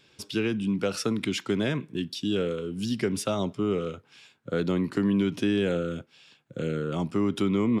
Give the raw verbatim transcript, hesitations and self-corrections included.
Inspiré d'une personne que je connais et qui euh, vit comme ça un peu euh, dans une communauté euh, euh, un peu autonome.